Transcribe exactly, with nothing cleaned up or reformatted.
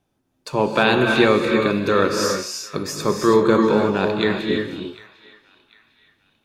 Tá bean bheag ag an doras agus tá bróga bóna iarthaí.